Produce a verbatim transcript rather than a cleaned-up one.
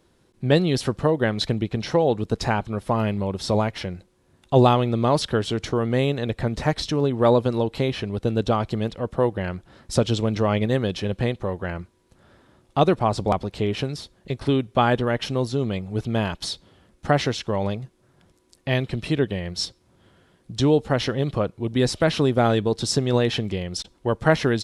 Menus for programs can be controlled with the Tap and Refine mode of selection, allowing the mouse cursor to remain in a contextually relevant location within the document or program, such as when drawing an image in a Paint program. Other possible applications include bidirectional zooming with maps, pressure scrolling, and computer games. Dual pressure input would be especially valuable to simulation games, where pressure is